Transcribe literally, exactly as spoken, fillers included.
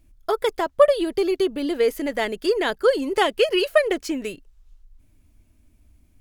ఒక తప్పుడు utility bill వేసినదానికి నాకు ఇందాకే రిఫండ్ వచ్చింది.